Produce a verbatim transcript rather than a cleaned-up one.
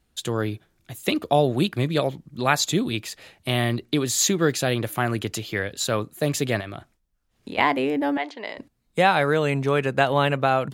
story, I think all week, maybe all last two weeks. And it was super exciting to finally get to hear it. So thanks again, Emma. Yeah, dude, don't mention it. Yeah, I really enjoyed it. That line about